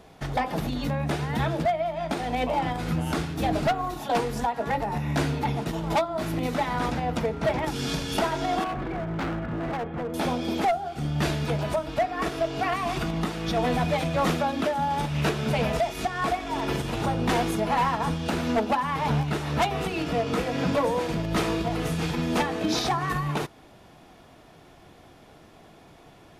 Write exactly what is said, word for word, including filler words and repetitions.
Like a fever, I'm with when it dance. Yeah, the road flows like a river, pulls me around every bend. Stop me walking, approach from the foot. Yeah, the one thing I'm surprised, showing up in your front door, saying this side in, what makes you have, or why I'm leaving in the mood. Not be shy.